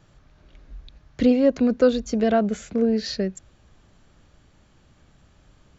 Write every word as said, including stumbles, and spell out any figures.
привет мы тоже тебя рада слышать